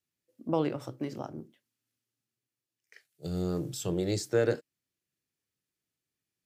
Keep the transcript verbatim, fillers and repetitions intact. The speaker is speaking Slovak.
boli ochotní zvládnuť. Um, som minister.